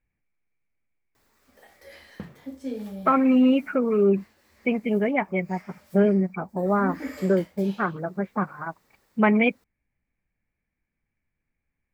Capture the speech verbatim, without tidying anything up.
ตอนนี้คือจริงๆก็อยากเรียนภาษาเพิ่มนะคะเพราะว่าโดยพื้นฐานแล้วภาษามันไม่